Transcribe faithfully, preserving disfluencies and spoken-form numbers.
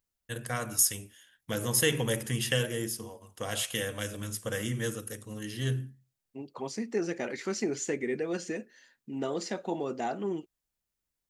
mercado, sim. Mas não sei como é que tu enxerga isso, Romulo. Tu acha que é mais ou menos por aí mesmo a tecnologia? Hum, Com certeza, cara. Tipo assim, o segredo é você não se acomodar num